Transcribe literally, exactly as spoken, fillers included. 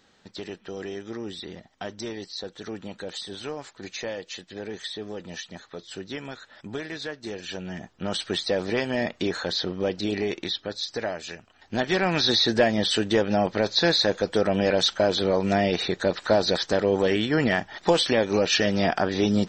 на территории Грузии, а девять сотрудников СИЗО, включая четверых сегодняшних подсудимых, были задержаны, но спустя время их освободили из-под стражи. На первом заседании судебного процесса, о котором я рассказывал на Эхе Кавказа второго июня, после оглашения обвинительного